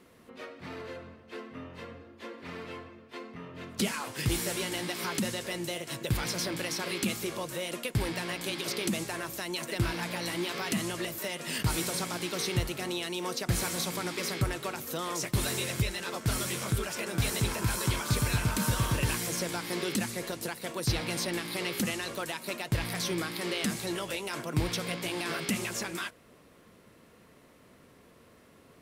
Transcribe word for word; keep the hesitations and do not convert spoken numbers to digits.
Y te vienen dejar de depender de falsas empresas, riqueza y poder que cuentan aquellos que inventan hazañas de mala calaña para ennoblecer hábitos apáticos sin ética ni ánimos, y a pesar de eso no piensan con el corazón. Se escudan y defienden adoptando mil posturas que no entienden, intentando llevar siempre la razón. Relájense, bajen de ultraje que os traje, pues si alguien se enajena y frena el coraje que atraje a su imagen de ángel, no vengan por mucho que tengan, manténganse al mar.